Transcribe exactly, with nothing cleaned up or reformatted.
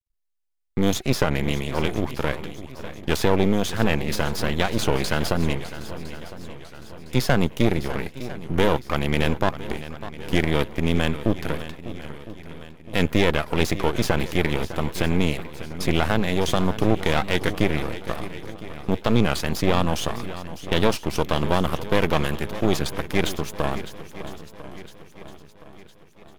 Myös isäni nimi oli Uhtred, ja se oli myös hänen isänsä ja isoisänsä nimi. Isäni kirjuri, Beokka-niminen pappi, kirjoitti nimen Uhtred. En tiedä, olisiko isäni kirjoittanut sen niin, sillä hän ei osannut lukea eikä kirjoittaa. Mutta minä sen sijaan osaan, ja joskus otan vanhat pergamentit puisesta kirstustaan